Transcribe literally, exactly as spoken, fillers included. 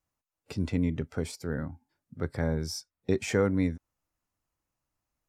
continued to push through, because it showed me